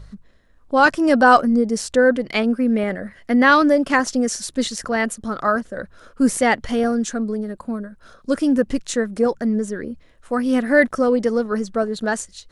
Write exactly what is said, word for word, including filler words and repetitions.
walking about in a disturbed and angry manner, and now and then casting a suspicious glance upon Arthur, who sat pale and trembling in a corner, looking the picture of guilt and misery, for he had heard Chloe deliver his brother's message,